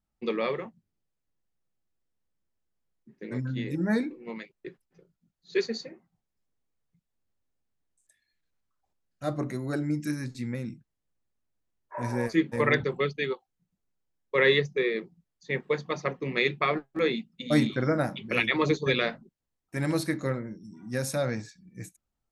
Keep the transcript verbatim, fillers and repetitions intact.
Cuando lo abro. Tengo aquí Gmail. Un momentito. Sí, sí, sí. Ah, porque Google Meet es de Gmail. Es de, sí, de correcto, pues digo. Por ahí, este, si me puedes pasar tu mail, Pablo, y, y, Oye, perdona, y planeamos eso de la... Tenemos que, ya sabes, este,